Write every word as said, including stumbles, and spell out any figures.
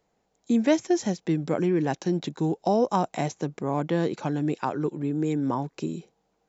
investors has been broadly reluctant to go all out as the broader economic outlook remained murky